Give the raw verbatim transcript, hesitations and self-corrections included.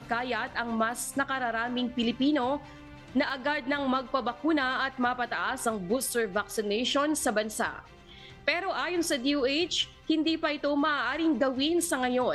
kaya't ang mas nakararaming Pilipino na agad nang magpabakuna at mapataas ang booster vaccination sa bansa. Pero ayon sa D O H, hindi pa ito maaaring gawin sa ngayon.